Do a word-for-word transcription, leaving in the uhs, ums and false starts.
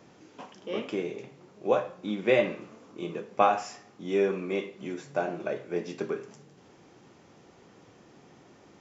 okay what event in the past year made you stun like vegetable